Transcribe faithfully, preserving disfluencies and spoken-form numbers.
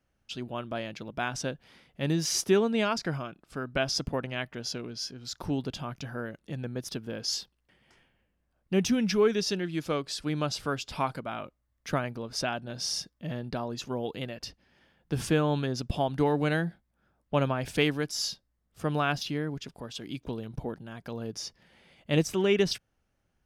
actually won by Angela Bassett, and is still in the Oscar hunt for Best Supporting Actress, so it was, it was cool to talk to her in the midst of this. Now, to enjoy this interview, folks, we must first talk about Triangle of Sadness and Dolly's role in it. The film is a Palme d'Or winner, one of my favorites from last year, which of course are equally important accolades, and it's the latest